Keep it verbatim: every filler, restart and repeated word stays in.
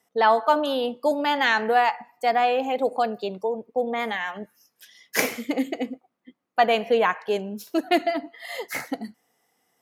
แล้วก็มีกุ้งแม่น้ำด้วยจะได้ให้ทุกคนกินกุ้งกุ้งแม่น้ำ ประเด็นคืออยากกิน